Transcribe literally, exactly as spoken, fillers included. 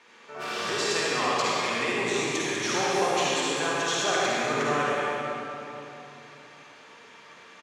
This technology enables you to control functions without distracting your driving.